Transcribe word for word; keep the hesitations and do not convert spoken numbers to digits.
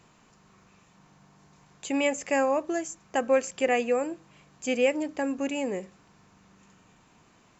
тюменская область тобольский район деревня тамбурины